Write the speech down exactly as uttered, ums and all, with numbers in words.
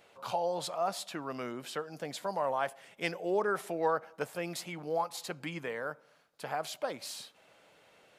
calls us to remove certain things from our life in order for the things he wants to be there to have space.